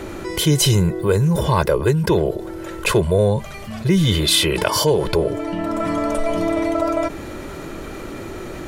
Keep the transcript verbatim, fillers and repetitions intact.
贴近文化的温度，触摸历史的厚度。